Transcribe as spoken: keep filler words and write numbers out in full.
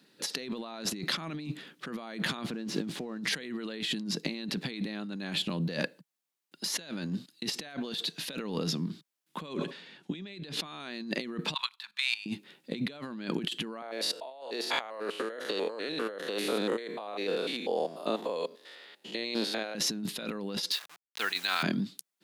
stabilize the economy, provide confidence in foreign trade relations, and to pay down the national debt. Seven, established federalism. Quote, we may define a republic to be a government which derives all its powers directly or indirectly from the great body of the people. Unquote. James Madison, Federalist thirty-nine.